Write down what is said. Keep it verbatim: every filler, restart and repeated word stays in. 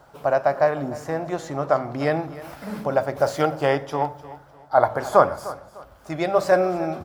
para atacar el incendio, sino también por la afectación que ha hecho a las personas. Si bien no se han